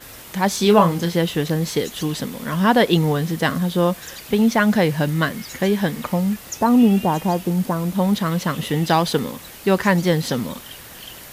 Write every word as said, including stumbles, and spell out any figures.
他希望这些学生写出什么，然后他的引文是这样，他说冰箱可以很满，可以很空，当你打开冰箱，通常想寻找什么，又看见什么。